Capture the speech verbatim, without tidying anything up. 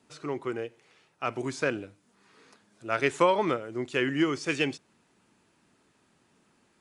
ce que l'on connaît à Bruxelles. La réforme, donc, qui a eu lieu au seizième siècle,